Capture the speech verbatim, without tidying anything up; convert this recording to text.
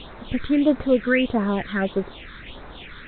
pretended to agree to how it houses